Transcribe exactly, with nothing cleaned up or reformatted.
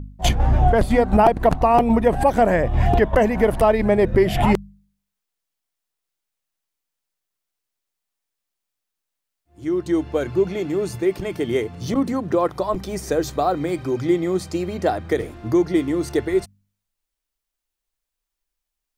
हैसियत नायब कप्तान मुझे फ़ख्र है कि पहली गिरफ्तारी मैंने पेश की। यूट्यूब पर गूगली न्यूज देखने के लिए यूट्यूब डॉट कॉम की सर्च बार में गूगली न्यूज टीवी टाइप करें। गूगली न्यूज के पेज